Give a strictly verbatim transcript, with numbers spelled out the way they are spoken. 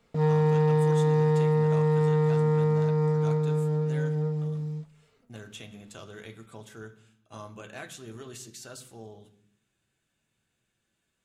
Um, but unfortunately, they're taking it out because it hasn't been that productive there. Um, they're changing it to other agriculture. Um, but actually, a really successful